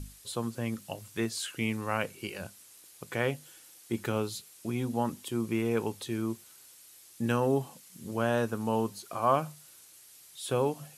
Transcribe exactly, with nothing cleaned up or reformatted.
something of this screen right here, okay? Because we want to be able to know where the modes are. So